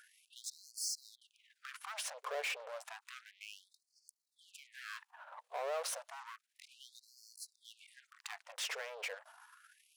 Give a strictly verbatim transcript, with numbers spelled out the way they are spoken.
My first impression was that they were or else that they were a protected stranger.